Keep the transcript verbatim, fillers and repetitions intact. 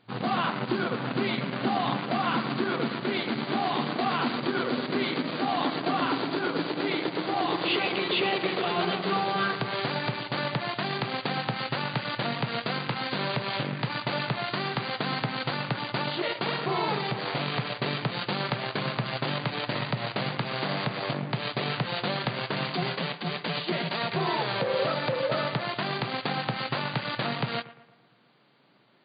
One, two, three, four. One, two, three, four. One, two, three, four. One, two, three, four. Shake it, shake it on the floor. Shake it, boom. Shake it, boom.